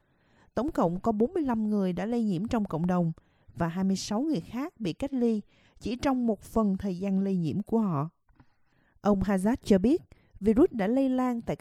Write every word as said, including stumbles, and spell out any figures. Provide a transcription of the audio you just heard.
Tổng cộng có bốn mươi lăm người đã lây nhiễm trong cộng đồng và hai mươi sáu người khác bị cách ly chỉ trong một phần thời gian lây nhiễm của họ. Ông Hazard cho biết virus đã lây lan tại